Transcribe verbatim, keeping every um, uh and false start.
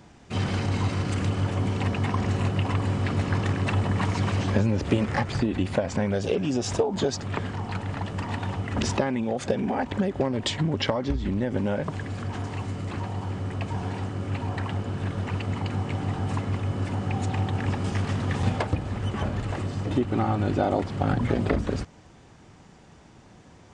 Hasn't this been absolutely fascinating? Those Eddies are still just standing off. They might make one or two more charges, you never know. Keep an eye on those adults behind you in case they